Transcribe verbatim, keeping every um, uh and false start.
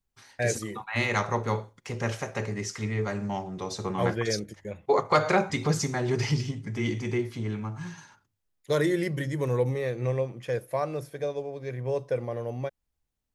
che Eh sì, secondo me era proprio che perfetta, che descriveva il mondo, secondo me, quasi, autentica. o a quattro tratti quasi meglio dei, lib- dei, dei- dei film. Guarda, io i libri tipo non l'ho mai, non l'ho- cioè fanno sfegato dopo di Harry Potter, ma non ho mai